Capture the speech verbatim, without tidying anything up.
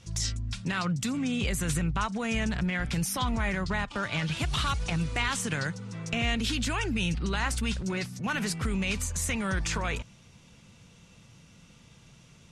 Now, Dumi is a Zimbabwean-American songwriter, rapper, and hip-hop ambassador, and he joined me last week with one of his crewmates, singer Troy